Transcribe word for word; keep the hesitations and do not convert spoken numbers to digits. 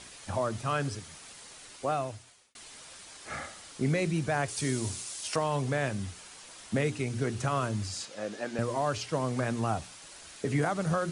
hard times again. Well, we may be back to strong men making good times, and, and there are strong men left. If you haven't heard